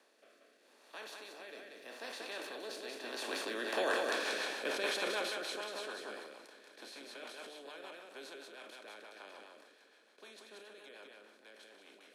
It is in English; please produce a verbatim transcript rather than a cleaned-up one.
I'm Steve Heiding, and thanks again for listening to this weekly report. And thanks to Maps for sponsoring me. To see Maps full lineup, visit maps dot com. Please tune in again next week.